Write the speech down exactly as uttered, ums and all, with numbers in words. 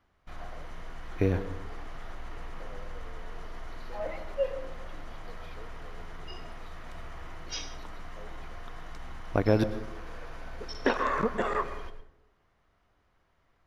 Yeah. Like I just